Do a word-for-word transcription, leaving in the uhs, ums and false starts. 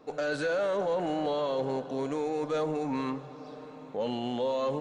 أزاغ الله قلوبهم والله